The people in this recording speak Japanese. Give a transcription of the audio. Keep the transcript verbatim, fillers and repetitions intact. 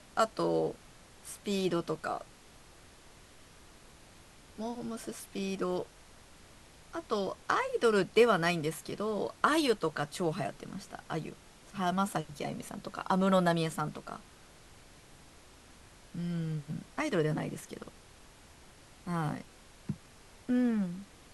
あとスピードとか、モームススピード、あとアイドルではないんですけど、あゆとか超流行ってました。あゆ、浜崎あゆみさんとか安室奈美恵さんとか、うん、アイドルではないですけど、はい、うん。